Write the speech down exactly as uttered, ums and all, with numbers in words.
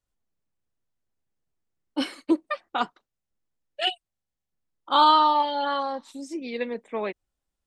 아, 주식이 이름에 들어가 있